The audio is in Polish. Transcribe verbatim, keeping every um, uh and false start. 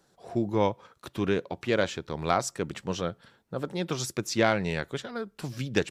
Hugo, który opiera się tą laskę, być może nawet nie to, że specjalnie jakoś, ale to widać